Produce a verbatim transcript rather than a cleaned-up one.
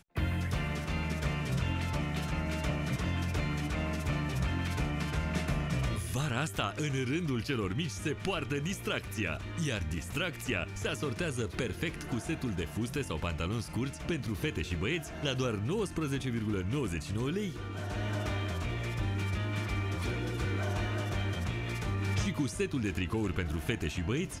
Vara asta, în rândul celor mici, se poartă distracția. Iar distracția se asortează perfect cu setul de fuste sau pantaloni scurți pentru fete și băieți la doar nouăsprezece virgulă nouăzeci și nouă lei și cu setul de tricouri pentru fete și băieți